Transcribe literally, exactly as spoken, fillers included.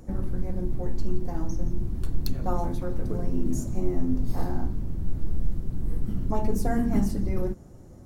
We were forgiven fourteen thousand dollars worth of liens, and uh, my concern has to do with